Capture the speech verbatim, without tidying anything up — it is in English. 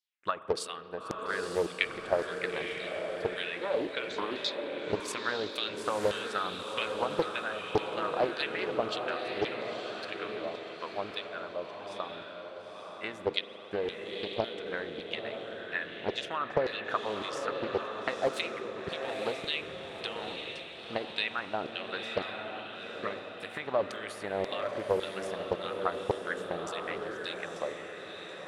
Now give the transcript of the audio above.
like the song. There's some really, really good guitar work in there. Some really good roots with some really fun solos. Um, but one thing that I, uh, I, I made a bunch of notes to go through, but one thing that I love in the song is the the, the part at the very beginning. And I just want to play a couple of these so people, I, I think people listening don't, may, they might not know this song. Right. They think about Bruce, you know, a lot of people that listen to the hardcore versions, they may just think it's like